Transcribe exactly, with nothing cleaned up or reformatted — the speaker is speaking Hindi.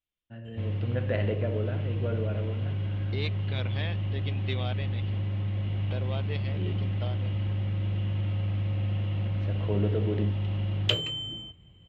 अरे तुमने पहले क्या बोला, एक बार दोबारा बोलना। एक घर है लेकिन दीवारें नहीं, दरवाजे हैं लेकिन ठीक। ताले नहीं। अच्छा खोलो तो पूरी।